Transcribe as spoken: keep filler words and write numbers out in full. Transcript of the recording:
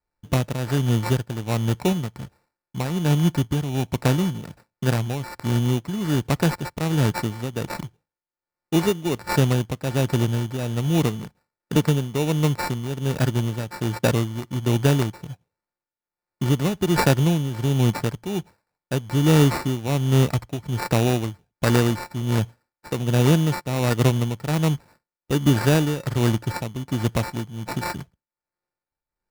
По отражению в зеркале ванной комнаты, мои наниты первого поколения, громоздкие и неуклюжие, пока что справляются с задачей. Уже год все мои показатели на идеальном уровне, рекомендованном Всемирной организацией здоровья и долголетия. Едва перешагнул незримую черту, отделяющую ванную от кухни-столовой по левой стене, что мгновенно стало огромным экраном, побежали ролики событий за последние часы.